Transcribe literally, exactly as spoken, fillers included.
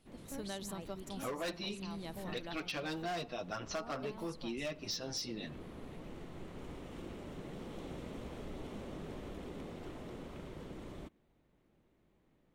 Aurretik, elektrotxaranga eta dantza taldeko kideak izan ziren.